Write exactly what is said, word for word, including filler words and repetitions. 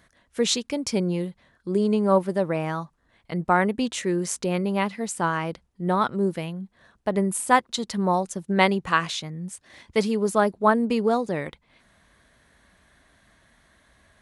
for she continued, leaning over the rail, and Barnaby True standing at her side, not moving, but in such a tumult of many passions that he was like one bewildered,